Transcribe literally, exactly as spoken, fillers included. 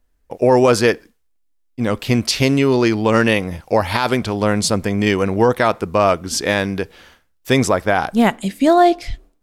Or was it, you know, continually learning or having to learn something new and work out the bugs and things like that? Yeah, I feel like